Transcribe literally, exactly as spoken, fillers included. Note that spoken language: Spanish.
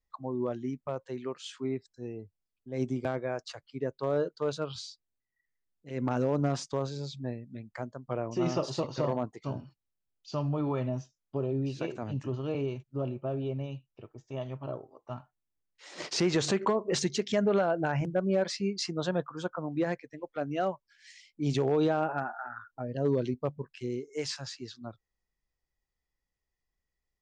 como Dua Lipa, Taylor Swift, eh, Lady Gaga, Shakira, toda- todas esas eh, Madonas, todas esas me, me encantan para Sí, una son, son, cita son, romántica. son, son muy buenas. Por ahí vi que Exactamente. incluso que Dua Lipa viene, creo que este año para Bogotá. Sí, yo estoy, co- estoy chequeando la, la agenda mía a ver si, si no se me cruza con un viaje que tengo planeado y yo voy a, a- a- a ver a Dua Lipa porque esa sí es una